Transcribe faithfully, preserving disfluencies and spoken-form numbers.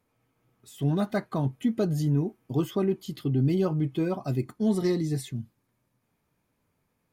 Son attaquant Tupazzino reçoit le titre de meilleur buteur avec onze réalisations.